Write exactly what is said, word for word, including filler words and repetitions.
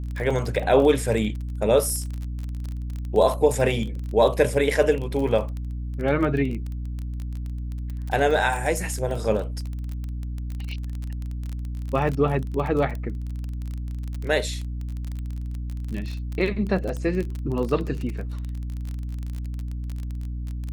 حاجه منطقيه، اول فريق خلاص واقوى فريق واكتر فريق خد البطوله. ريال مدريد. انا بقى عايز احسبها لك غلط. واحد واحد واحد واحد كده. ماشي ماشي. امتى تأسست منظمة الفيفا؟